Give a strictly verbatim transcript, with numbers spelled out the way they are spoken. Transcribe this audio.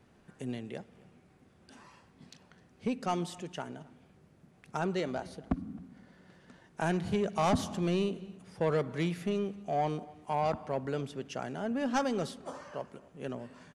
in India. He comes to China. I'm the ambassador. And he asked me for a briefing on our problems with China. And we're having a problem, you know.